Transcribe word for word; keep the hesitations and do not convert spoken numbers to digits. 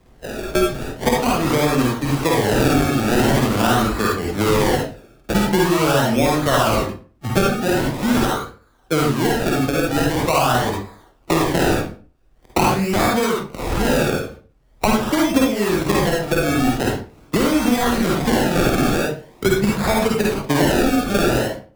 I'm going to keep going around the circle, girl. I'm going on one side. This one here. And this one side. I never said. I'm thinking is that the reason why you're saying that is because of this